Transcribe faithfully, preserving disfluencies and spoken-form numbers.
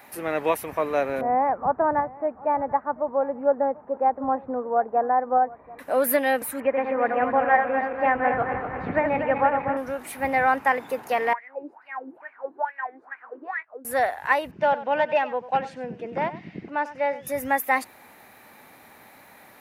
Siz mana bosim hollari. Ota-onasi chekkanida xafa bo'lib yo'ldan o'tib ketyapti, mashina urib yuborganlar bor. O'zini suvga tashlab yuborgan bolalar eshitganmiz. Shifonerga borib urib, shifoner ontalib ketganlar. Aybdor bolada ham bo'lib qolishi mumkin-da. Mas'uliyat sezmasdan